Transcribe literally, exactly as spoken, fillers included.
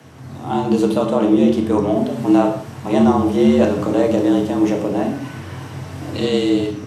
un des observatoires les mieux équipés au monde. On n'a rien à envier à nos collègues américains ou japonais. Et